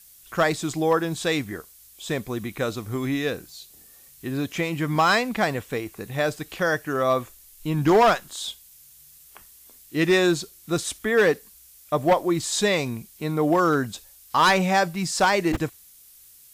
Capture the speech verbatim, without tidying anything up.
Christ is Lord and Savior simply because of who he is. It is a change of mind kind of faith that has the character of endurance. It is the spirit of what we sing in the words, I have decided to